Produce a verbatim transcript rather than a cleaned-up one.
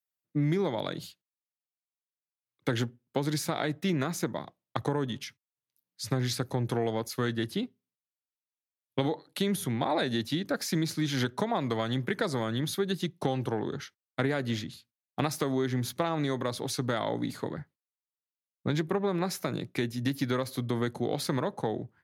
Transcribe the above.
milovala ich. Takže pozri sa aj ty na seba ako rodič. Snažíš sa kontrolovať svoje deti? Lebo kým sú malé deti, tak si myslíš, že komandovaním, prikazovaním svoje deti kontroluješ a riadiš ich a nastavuješ im správny obraz o sebe a o výchove. Lenže problém nastane, keď deti dorastú do veku osem rokov,